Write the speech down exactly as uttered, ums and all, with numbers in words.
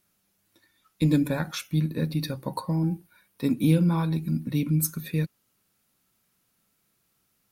In dem Werk spielt er Dieter Bockhorn, den ehemaligen Lebensgefährten.